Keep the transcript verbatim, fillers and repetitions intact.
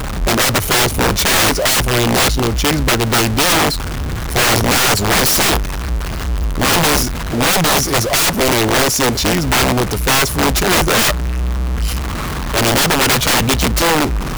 and got the fast food chains offering National Cheeseburger Day deals for as low as one cent. Wendy's, Wendy's is offering a one cent cheeseburger with the fast food chains app. And another one they're trying to get you to